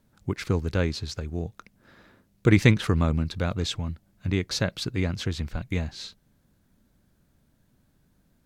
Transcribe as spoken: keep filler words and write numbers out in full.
which fill the days as they walk. But he thinks for a moment about this one, and he accepts that the answer is in fact yes.